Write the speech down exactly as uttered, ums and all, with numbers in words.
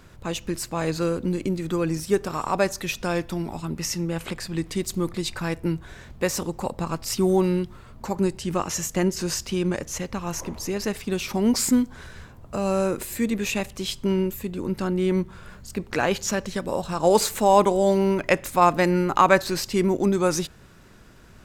Beispielsweise eine individualisiertere Arbeitsgestaltung, auch ein bisschen mehr Flexibilitätsmöglichkeiten, bessere Kooperationen, kognitive Assistenzsysteme et cetera. Es gibt sehr, sehr viele Chancen äh, für die Beschäftigten, für die Unternehmen. Es gibt gleichzeitig aber auch Herausforderungen, etwa wenn Arbeitssysteme unübersichtlich